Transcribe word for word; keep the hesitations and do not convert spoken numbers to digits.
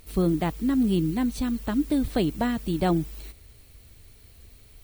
phường đạt năm nghìn năm trăm tám mươi tư phẩy ba tỷ đồng.